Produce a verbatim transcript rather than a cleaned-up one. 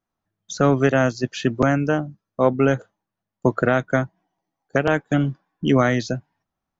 Są wyrazy przybłęda, oblech, pokraka, karakan i łajza.